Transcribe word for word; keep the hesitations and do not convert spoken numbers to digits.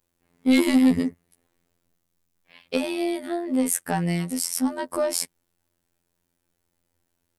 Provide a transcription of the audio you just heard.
えー、えー、なんですかね。私そんな詳し